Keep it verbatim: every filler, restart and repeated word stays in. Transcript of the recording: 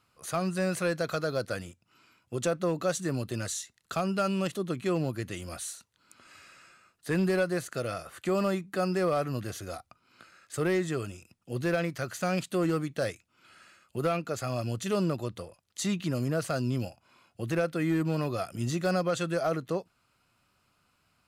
参禅された方々にお茶とお菓子でもてなし、歓談のひとときを設けています。禅寺ですから布教の一環ではあるのですが、それ以上にお寺にたくさん人を呼びたい。お檀家さんはもちろんのこと、地域の皆さんにもお寺というものが身近な場所であると